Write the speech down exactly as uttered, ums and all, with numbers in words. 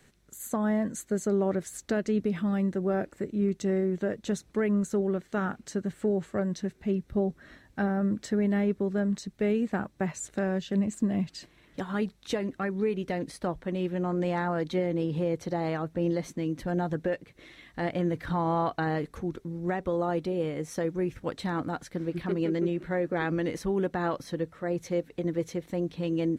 science, there's a lot of study behind the work that you do that just brings all of that to the forefront of people um, to enable them to be that best version, isn't it? Yeah, I don't, I really don't stop, and even on the hour journey here today, I've been listening to another book uh, in the car uh, called Rebel Ideas. So Ruth, watch out, that's going to be coming in the new programme, and it's all about sort of creative, innovative thinking and